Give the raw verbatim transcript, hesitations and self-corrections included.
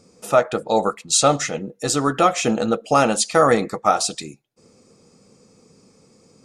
The effect of overconsumption is a reduction in the planet's carrying capacity.